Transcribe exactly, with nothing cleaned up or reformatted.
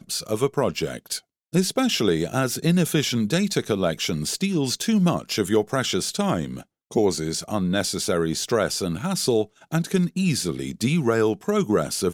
steps of a project, especially as inefficient data collection steals too much of your precious time, causes unnecessary stress and hassle, and can easily derail progress of